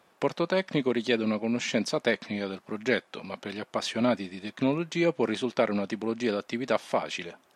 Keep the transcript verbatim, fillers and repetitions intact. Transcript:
Il supporto tecnico richiede una conoscenza tecnica del progetto, ma per gli appassionati di tecnologia può risultare una tipologia d'attività facile.